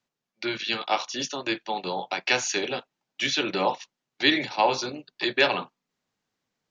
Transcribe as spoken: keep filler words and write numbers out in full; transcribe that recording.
devient artiste indépendant à Cassel, Düsseldorf, Willingshausen et Berlin.